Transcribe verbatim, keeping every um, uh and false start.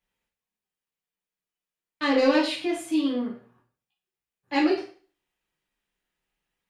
Cara, eu acho que assim, é muito